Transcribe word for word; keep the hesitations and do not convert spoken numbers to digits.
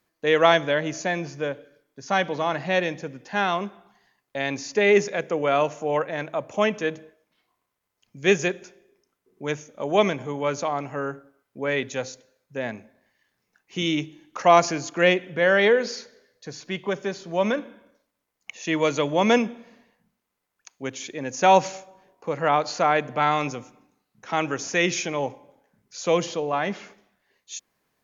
they arrive there, he sends the disciples on ahead into the town and stays at the well for an appointed visit with a woman who was on her way just then. He crosses great barriers to speak with this woman. She was a woman, which in itself put her outside the bounds of conversational social life.